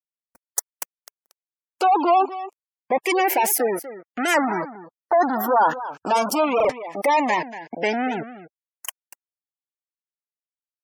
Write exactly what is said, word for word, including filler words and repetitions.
Togo, Burkina Faso, Mali, Côte d'Ivoire, Nigeria, Ghana, Benin.